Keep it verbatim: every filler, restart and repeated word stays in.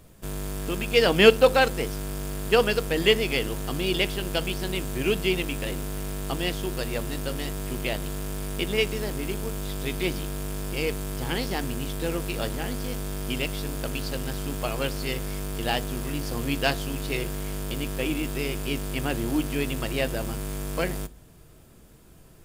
તો બી કે અમે તો કરતે જ. જો મેં તો પહેલેથી કહેલું, અમે ઇલેક્શન કમિશનની વિરુદ્ધ જઈને બી કહેલું અમે શું કરીએ, અમને તમે ચૂંટ્યા નહીં. એટલે it is a very good strategy. એ જાણે છે આ મિનિસ્ટરો કે અજાણે છે ઇલેક્શન કમિશનના શું પાવર્સ છે, એટલે આ ચૂંટણી સંહિતા શું છે, એની કઈ રીતે એ એમાં રહેવું જ જોઈએ એની મર્યાદામાં. પણ